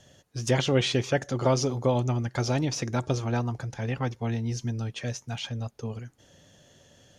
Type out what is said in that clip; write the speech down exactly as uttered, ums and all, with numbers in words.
Сдерживающий эффект угрозы уголовного наказания всегда позволял нам контролировать более низменную часть нашей натуры.